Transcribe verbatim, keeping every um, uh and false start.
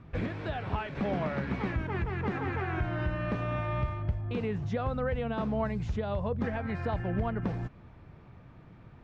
Hit that high porn. It is Joe on the Radio Now Morning Show. Hope you're having yourself a wonderful